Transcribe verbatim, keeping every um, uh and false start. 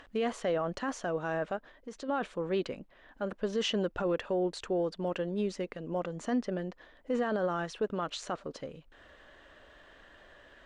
The essay on Tasso, however, is delightful reading, and the position the poet holds towards modern music and modern sentiment is analysed with much subtlety.